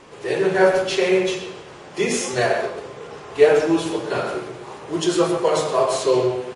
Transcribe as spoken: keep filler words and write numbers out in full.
Then you have to change this method, get rules for country, which is of course not so